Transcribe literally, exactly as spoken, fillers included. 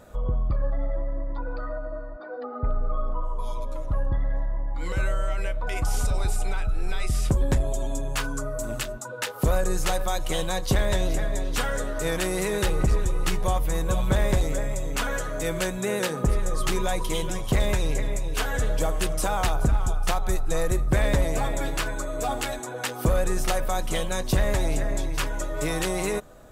Murder on that beat, so it's not nice. Ooh. For this life I cannot change. In the hills, deep off in the main. Eminem, sweet like candy cane. Drop the top, pop it, let it bang. For this life I cannot change. Hit it, hit.